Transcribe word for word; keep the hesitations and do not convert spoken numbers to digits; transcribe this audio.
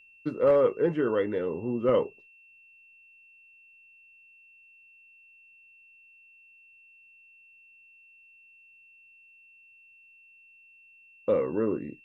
is uh, injured right now. Who's out? Oh, really?